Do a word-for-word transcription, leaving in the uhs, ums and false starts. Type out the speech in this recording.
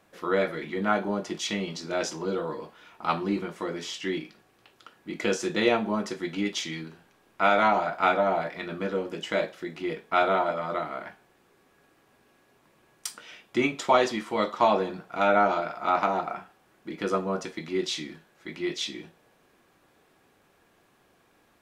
forever. You're not going to change. That's literal. I'm leaving for the street. Because today I'm going to forget you. Ara, ara, in the middle of the track, forget. Ara, ara. Think twice before calling. Ara, aha. Because I'm going to forget you. Forget you.